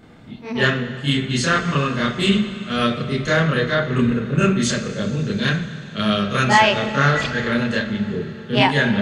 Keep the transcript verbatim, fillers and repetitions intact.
Mm-hmm. Yang bisa melengkapi uh, ketika mereka belum benar-benar bisa bergabung dengan uh, Transjakarta Sekarang Jakminku. Demikian. Yeah.